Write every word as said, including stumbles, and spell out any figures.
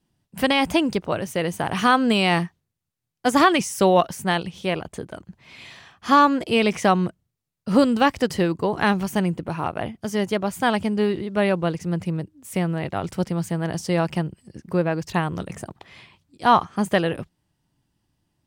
För när jag tänker på det så är det så här, han är alltså han är så snäll hela tiden. Han är liksom hundvakt åt Hugo, även fast han inte behöver. Alltså jag bara, snälla kan du bara jobba liksom en timme senare idag, eller två timmar senare, så jag kan gå iväg och träna liksom. Ja, han ställer upp.